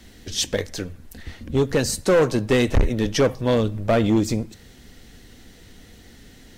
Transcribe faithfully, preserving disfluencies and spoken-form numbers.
spectrum. You can store the data in the job mode by using